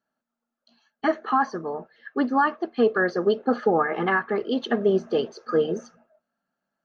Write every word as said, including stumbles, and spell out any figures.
If possible, we'd like the papers a week before and after each of these dates, please.